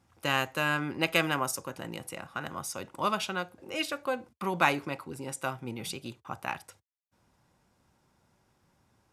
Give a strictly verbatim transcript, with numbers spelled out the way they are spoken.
Tehát um, nekem nem az szokott lenni a cél, hanem az, hogy olvassanak, és akkor próbáljuk meghúzni ezt a minőségi határt.